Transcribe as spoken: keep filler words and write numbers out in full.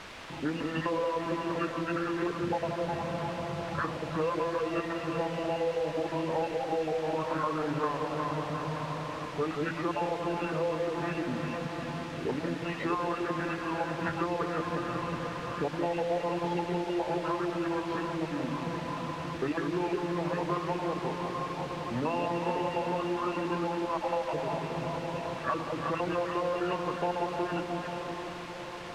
حتى لا يتفرق